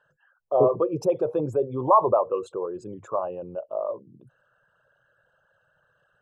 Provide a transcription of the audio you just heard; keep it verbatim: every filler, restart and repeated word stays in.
Uh, but you take the things that you love about those stories and you try and um,